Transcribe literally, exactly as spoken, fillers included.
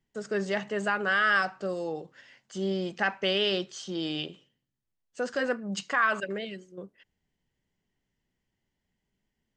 Essas coisas de artesanato, de tapete, essas coisas de casa mesmo.